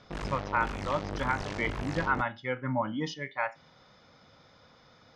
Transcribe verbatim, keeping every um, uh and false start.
تا تغییرات جهت بهبود عملکرد مالی شرکت